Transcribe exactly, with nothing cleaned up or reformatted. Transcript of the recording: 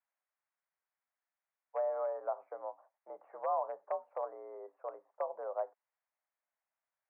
Ouais, ouais, largement. Mais tu vois, en restant sur les, sur les sports de raquette,